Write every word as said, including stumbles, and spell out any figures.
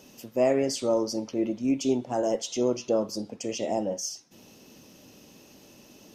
for various roles included Eugene Pallette, George Dobbs and Patricia Ellis.